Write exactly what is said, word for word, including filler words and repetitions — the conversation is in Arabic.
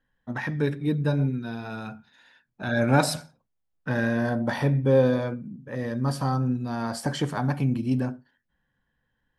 بحب جدا آه، آه، الرسم. آه، بحب آه، آه، مثلا استكشف اماكن جديده.